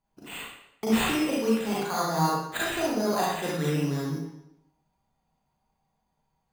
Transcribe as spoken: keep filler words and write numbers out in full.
And see if we can carve out just a little extra breathing room.